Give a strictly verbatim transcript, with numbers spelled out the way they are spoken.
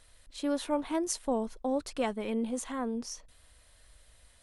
She was from henceforth altogether in his hands.